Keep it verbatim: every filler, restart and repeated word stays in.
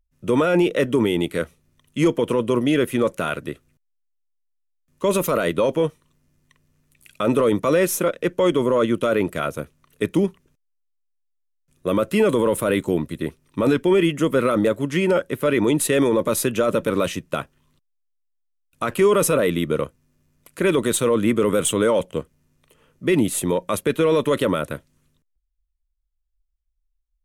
Domani è domenica. Io potrò dormire fino a tardi. Cosa farai dopo? Andrò in palestra e poi dovrò aiutare in casa. E tu? La mattina dovrò fare i compiti, ma nel pomeriggio verrà mia cugina e faremo insieme una passeggiata per la città. A che ora sarai libero? Credo che sarò libero verso le otto. Benissimo, aspetterò la tua chiamata.